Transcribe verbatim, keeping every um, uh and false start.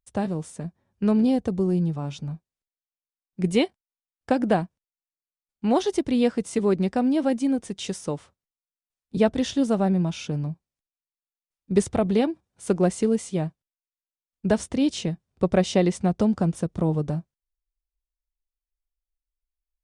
ставился, но мне это было и не важно. Где? Когда? Можете приехать сегодня ко мне в одиннадцать часов? Я пришлю за вами машину. Без проблем, согласилась я. До встречи, попрощались на том конце провода.